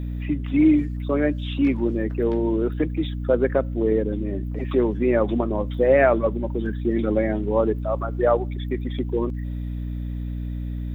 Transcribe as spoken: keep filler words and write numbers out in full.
se diz sonho antigo, né? Que eu, eu sempre quis fazer capoeira, né? Não sei se eu vi em alguma novela, alguma coisa assim ainda lá em Angola e tal, mas é algo que, que ficou